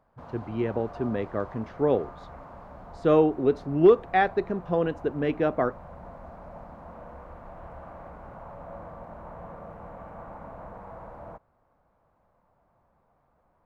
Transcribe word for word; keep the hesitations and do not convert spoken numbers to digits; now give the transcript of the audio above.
to be able to make our controls. So let's look at the components that make up our